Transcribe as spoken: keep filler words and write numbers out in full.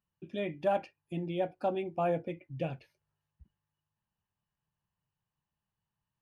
He played Dutt in the upcoming biopic "Dutt".